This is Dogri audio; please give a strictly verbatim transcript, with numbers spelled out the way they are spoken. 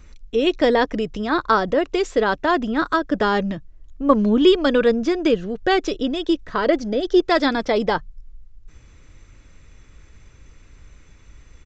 एह् कलाकृतियां आदर ते सराह्ता दियां हक्कदार न। ममूली मनोरंजन दे रूपै च इ'नें गी खारज नेईं कीता जाना चाहिदा।